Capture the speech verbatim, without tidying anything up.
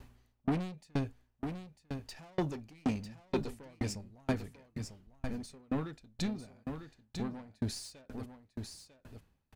We need to we need to tell the game that the frog is alive again. Is alive. And so in order to do that, in order to do we're going to set we're going to set the